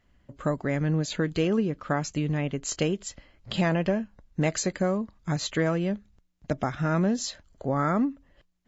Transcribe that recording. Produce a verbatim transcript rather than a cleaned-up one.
program and was heard daily across the United States, Canada, Mexico, Australia, the Bahamas, Guam,